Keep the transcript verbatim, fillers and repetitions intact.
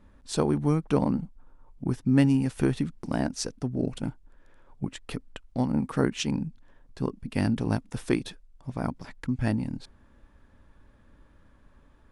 So we worked on, with many a furtive glance at the water, which kept on encroaching till it began to lap the feet of our black companions.